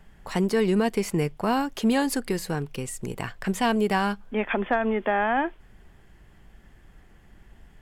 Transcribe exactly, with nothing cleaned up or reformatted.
관절 류마티스 내과 김현숙 교수와 함께했습니다. 감사합니다. 네, 감사합니다.